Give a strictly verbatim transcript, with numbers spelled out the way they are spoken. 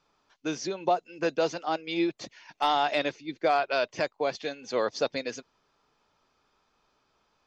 the Zoom button that doesn't unmute. Uh, and if you've got uh, tech questions or if something isn't